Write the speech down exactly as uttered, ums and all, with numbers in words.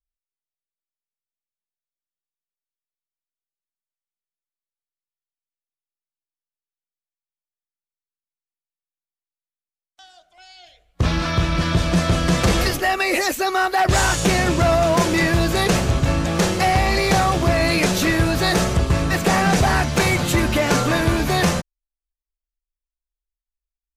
Let me hear some of that rock and roll music. Any old way you choose it. It's kind of backbeat, you can't lose it.